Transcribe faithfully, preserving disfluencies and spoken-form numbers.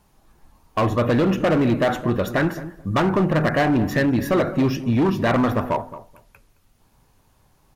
Els batallons paramilitars protestants van contraatacar amb incendis selectius i ús d'armes de foc.